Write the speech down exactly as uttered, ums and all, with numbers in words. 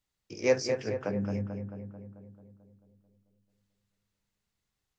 Air से track करना है।